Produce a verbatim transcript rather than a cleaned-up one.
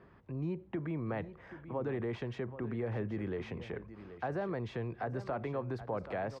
need to be met for the relationship to be a healthy relationship. As I mentioned at the starting of this podcast,